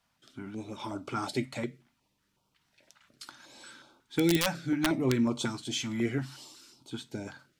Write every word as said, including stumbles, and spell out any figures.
There's a hard plastic type. So yeah, there's not really much else to show you here. Just uh,